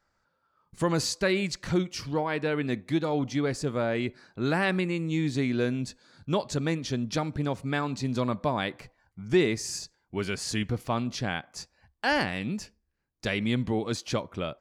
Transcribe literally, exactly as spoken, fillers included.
From a stagecoach rider in the good old U S of A, lambing in New Zealand, not to mention jumping off mountains on a bike, this was a super fun chat. And Damien brought us chocolate.